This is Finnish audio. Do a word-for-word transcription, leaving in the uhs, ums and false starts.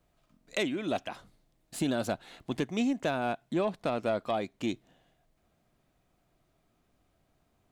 ei yllätä sinänsä, mutta et mihin tämä johtaa tämä kaikki?